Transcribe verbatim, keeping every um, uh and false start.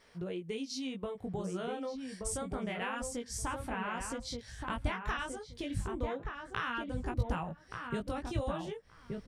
do aí, desde Banco Bozano, desde Banco Santander Bozano, Asset, Safra Asset, Asset, até a casa que ele fundou, a, a Adam Capital. Eu tô aqui Capital. hoje... Eu